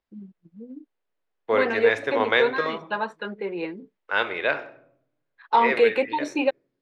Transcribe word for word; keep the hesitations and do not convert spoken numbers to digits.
Ujú. Porque Bueno, en yo creo este que mi zona está momento bastante bien. Ah, mira, qué Aunque, muy ¿qué tal bien. si